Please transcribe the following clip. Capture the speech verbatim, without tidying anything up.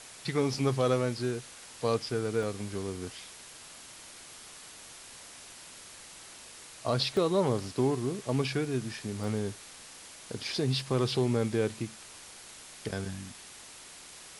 İlişki konusunda para bence bazı şeylere yardımcı olabilir. Aşkı alamaz doğru ama şöyle düşüneyim hani ya düşünsene hiç parası olmayan bir erkek yani